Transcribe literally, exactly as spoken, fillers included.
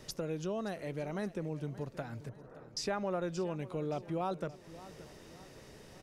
La nostra regione è veramente molto importante. Siamo la regione con la più alta